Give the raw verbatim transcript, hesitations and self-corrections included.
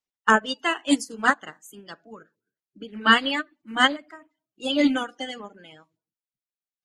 Habita en Sumatra, Singapur, Birmania, Malaca y en el norte de Borneo.